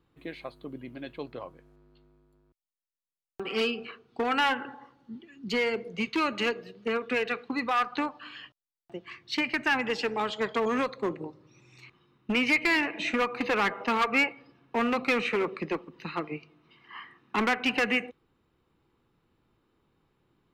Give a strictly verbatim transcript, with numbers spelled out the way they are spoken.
স্বাস্থ্যবিধি মেনে চলতে হবে। এই করোনার যে দ্বিতীয় ঢেউটা এটা খুবই মারাত্মক, সেই ক্ষেত্রে আমি দেশের মানুষকে একটা অনুরোধ করব, নিজেকে সুরক্ষিত রাখতে হবে, অন্যকেও সুরক্ষিত করতে হবে। আমরা টিকা দিচ্ছি।